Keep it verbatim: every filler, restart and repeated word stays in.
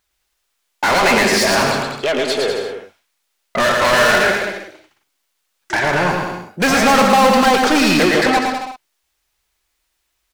I want to hear the sound. Yeah, me too. Or, or... I don't know. This is not about my creed. Come on.